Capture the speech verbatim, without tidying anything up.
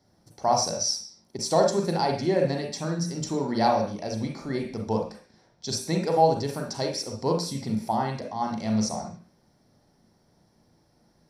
process. It starts with an idea and then it turns into a reality as we create the book. Just think of all the different types of books you can find on Amazon.